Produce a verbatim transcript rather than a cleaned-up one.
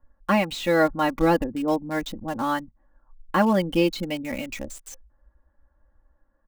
I am sure of my brother, the old merchant went on. I will engage him in your interests.